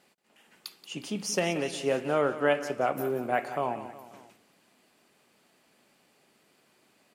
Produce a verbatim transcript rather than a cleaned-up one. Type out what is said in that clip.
She keeps saying that she has no regrets about moving back home.